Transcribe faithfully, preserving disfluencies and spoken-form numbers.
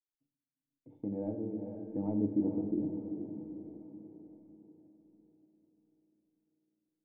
En general, temas de filosofía.